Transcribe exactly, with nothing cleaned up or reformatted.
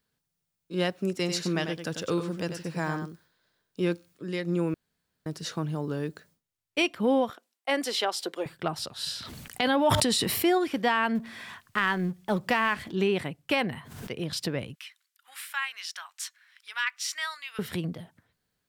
Je hebt niet eens gemerkt, gemerkt dat je over bent gegaan. gegaan. Je leert nieuwe. Het is gewoon heel leuk. Ik hoor enthousiaste brugklassers. En er wordt dus veel gedaan aan elkaar leren kennen de eerste week. Hoe fijn is dat? Je maakt snel nieuwe vrienden.